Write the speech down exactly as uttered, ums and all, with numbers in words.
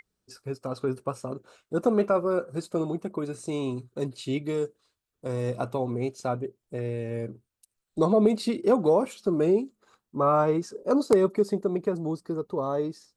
recitar as coisas do passado. Eu também tava recitando muita coisa assim, antiga, é, atualmente, sabe? É, normalmente eu gosto também, mas eu não sei, é porque eu sinto também que as músicas atuais